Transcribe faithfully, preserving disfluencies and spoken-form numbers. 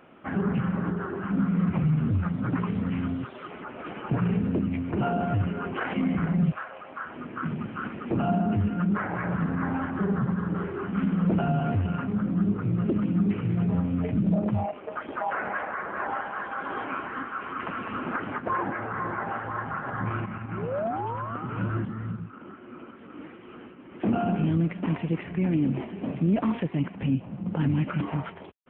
Unexpected experience. New Office X P by Microsoft.